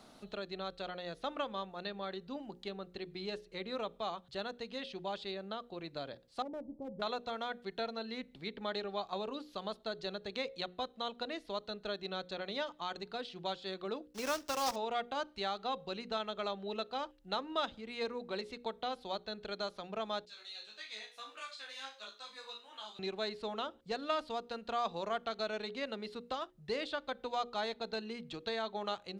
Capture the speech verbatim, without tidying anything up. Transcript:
ಸ್ವಾತಂತ್ರ್ಯ ದಿನಾಚರಣೆಯ ಸಂಭ್ರಮ ಮನೆ ಮಾಡಿದ್ದು ಮುಖ್ಯಮಂತ್ರಿ ಬಿ ಎಸ್ ಯಡಿಯೂರಪ್ಪ ಜನತೆಗೆ ಶುಭಾಶಯನ್ನ ಕೋರಿದ್ದಾರೆ. ಸಾಮಾಜಿಕ ಜಾಲತಾಣ ಟ್ವಿಟರ್ನಲ್ಲಿ ಟ್ವೀಟ್ ಮಾಡಿರುವ ಅವರು ಸಮಸ್ತ ಜನತೆಗೆ ಎಪ್ಪತ್ನಾಲ್ಕನೇ ಸ್ವಾತಂತ್ರ್ಯ ದಿನಾಚರಣೆಯ ಹಾರ್ದಿಕ ಶುಭಾಶಯಗಳು. ನಿರಂತರ ಹೋರಾಟ, ತ್ಯಾಗ, ಬಲಿದಾನಗಳ ಮೂಲಕ ನಮ್ಮ ಹಿರಿಯರು ಗಳಿಸಿಕೊಟ್ಟ ಸ್ವಾತಂತ್ರ್ಯದ ಸಂಭ್ರಮಾಚರಣೆಯ ಜೊತೆಗೆ ಸಂರಕ್ಷಣೆಯ ಕರ್ತವ್ಯವನ್ನು ನಾವು ನಿರ್ವಹಿಸೋಣ. ಎಲ್ಲ ಸ್ವಾತಂತ್ರ್ಯ ಹೋರಾಟಗಾರರಿಗೆ ನಮಿಸುತ್ತಾ ದೇಶ ಕಟ್ಟುವ ಕಾಯಕದಲ್ಲಿ ಜೊತೆಯಾಗೋಣ ಎಂದು